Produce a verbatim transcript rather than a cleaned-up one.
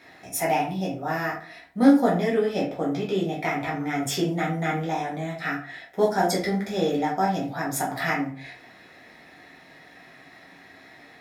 แสดงให้เห็นว่าเมื่อคนได้รู้เหตุผลที่ดีในการทำงานชิ้นนั้นๆแล้วเนี่ยนะคะพวกเขาจะทุ่มเทแล้วก็เห็นความสำคัญ